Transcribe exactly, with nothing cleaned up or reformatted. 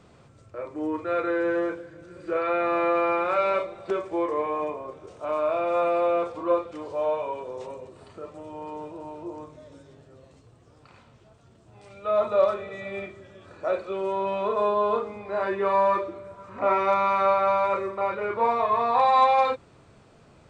همونر ضبط فراد ابرا تو آسمون لالایی خزون نیاد هر ملبان